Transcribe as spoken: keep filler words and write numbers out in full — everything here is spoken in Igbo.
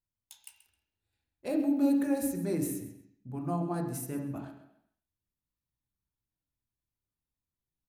Emume ekeresimesi bụ n'ọnwa Disemba.